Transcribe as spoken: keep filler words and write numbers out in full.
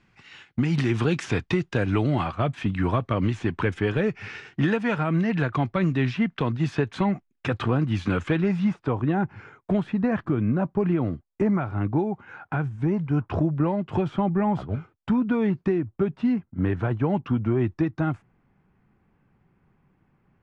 Mais il est vrai que cet étalon arabe figura parmi ses préférés. Il l'avait ramené de la campagne d'Égypte en dix-sept cent quatre-vingt-dix-neuf. Et les historiens considèrent que Napoléon et Marengo avaient de troublantes ressemblances. Ah bon ? Tous deux étaient petits, mais vaillants, tous deux étaient un